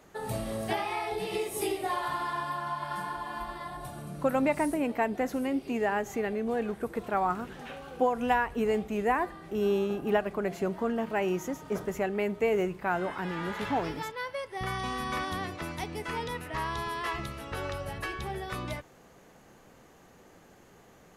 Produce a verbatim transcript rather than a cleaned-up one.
Colombia Canta y Encanta es una entidad sin ánimo de lucro que trabaja por la identidad y, y la reconexión con las raíces, especialmente dedicado a niños y jóvenes.